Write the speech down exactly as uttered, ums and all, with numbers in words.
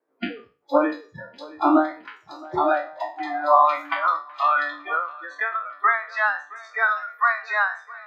What is I'm like, I'm like, I'm like, you know, you know, you know, just got a franchise, just got a franchise.